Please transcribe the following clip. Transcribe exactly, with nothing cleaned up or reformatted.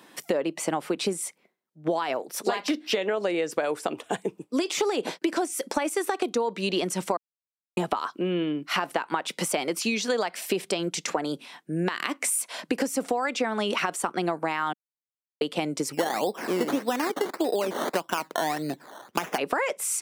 thirty percent off, which is wild. Like, like just generally as well sometimes. Literally, because places like Adore Beauty and Sephora never mm. have that much percent. It's usually like fifteen to twenty max, because Sephora generally have something around weekend as well. Mm. Because when I just will always stock up on my favourites,